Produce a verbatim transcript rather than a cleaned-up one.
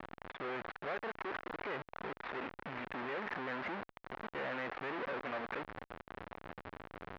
So it's waterproof, okay, it's very easy to wear, lensy, okay, and it's very ergonomical.